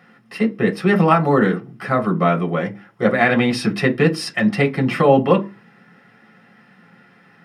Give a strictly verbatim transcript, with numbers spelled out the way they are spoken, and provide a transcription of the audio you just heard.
Tidbits. We have a lot more to cover, by the way. We have Adam East of Tidbits and Take Control book.